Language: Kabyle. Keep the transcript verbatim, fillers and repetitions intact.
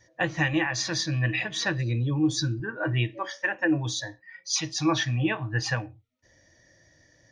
A-t-an iɛessasen n lḥebs ad gen yiwen usended ad yeṭṭef tlata n wussan, si ttnac n yiḍ d asawen.